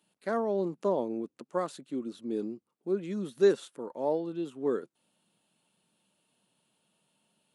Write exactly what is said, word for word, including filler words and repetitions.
Carol and Thong, with the prosecutor's men, will use this for all it is worth.